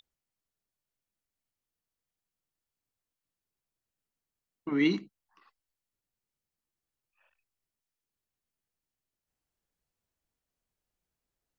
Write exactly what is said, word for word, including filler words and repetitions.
Oui,